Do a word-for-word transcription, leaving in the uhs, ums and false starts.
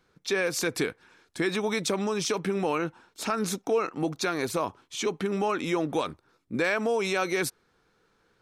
세트, 돼지고기 전문 쇼핑몰 산수골 목장에서 쇼핑몰 이용권, 네모 이야기에서